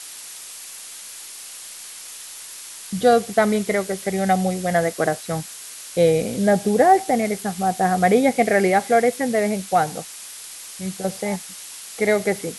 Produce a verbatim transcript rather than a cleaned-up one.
Yo también creo que sería una muy buena decoración eh, natural tener esas matas amarillas que en realidad florecen de vez en cuando. Entonces, creo que sí.